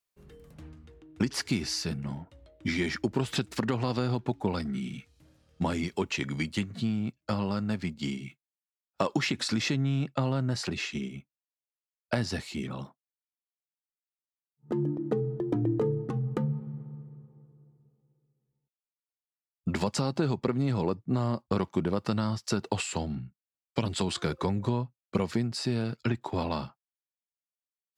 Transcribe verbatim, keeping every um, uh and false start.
Lidský synu, žiješ uprostřed tvrdohlavého pokolení. Mají oči k vidění, ale nevidí. A uši k slyšení, ale neslyší. Ezechiel. dvacátého prvního ledna roku devatenáct set osm. Francouzské Kongo, provincie Likuala.